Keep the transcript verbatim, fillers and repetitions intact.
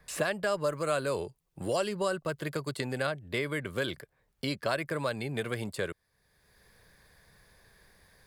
Santa బార్బరాలో volleyball పత్రికకు చెందిన David విల్క్ ఈ కార్యక్రమాన్ని నిర్వహించారు.